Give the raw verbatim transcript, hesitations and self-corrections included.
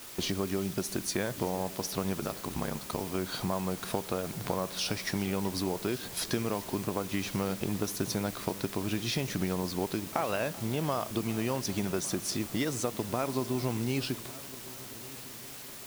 Jeśli chodzi o inwestycje, to po stronie wydatków majątkowych mamy kwotę ponad sześć milionów złotych. W tym roku prowadziliśmy inwestycje na kwoty powyżej dziesięć milionów złotych, ale nie ma dominujących inwestycji. Jest za to bardzo dużo mniejszych